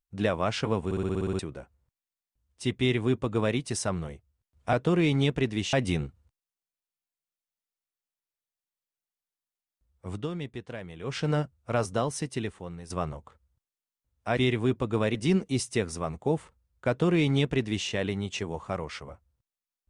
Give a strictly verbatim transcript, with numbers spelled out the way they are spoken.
для вашего вывода отсюда. Теперь вы поговорите со мной, которые не предвещают. один. В доме Петра Милешина раздался телефонный звонок. А теперь вы поговорите. Один из тех звонков, которые не предвещали ничего хорошего.